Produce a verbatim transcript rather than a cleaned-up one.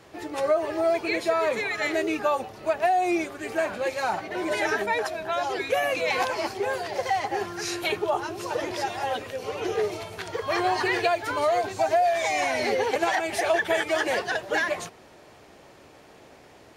Tomorrow, and where are we going to go? And then you go, well, hey, with his legs like that. You can have a photo of Andrew. Yeah, yeah, yeah. We're all going to go tomorrow, well, hey. And that makes it okay, doesn't it?